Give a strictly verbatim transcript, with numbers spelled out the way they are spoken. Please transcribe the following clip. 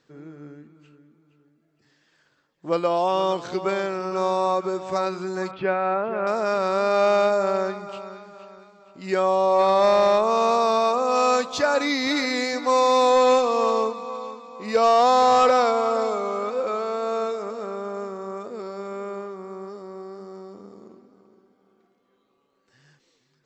ولا أخبرنا بفضلك يا كريم يا رب